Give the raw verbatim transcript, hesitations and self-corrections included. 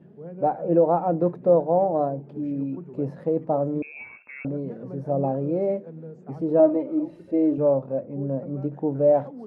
Bah, il aura un doctorant euh, qui, qui serait parmi les- ses salariés. Et si jamais il fait genre une, une découverte